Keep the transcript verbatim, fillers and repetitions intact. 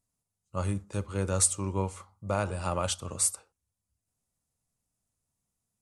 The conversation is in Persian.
ناهید طبق دستور گفت بله همش درسته.